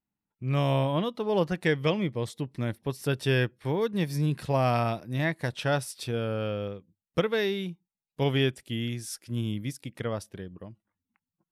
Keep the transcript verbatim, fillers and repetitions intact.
No, ono to bolo také veľmi postupné. V podstate pôvodne vznikla nejaká časť e, prvej poviedky z knihy Whisky, krv a striebro.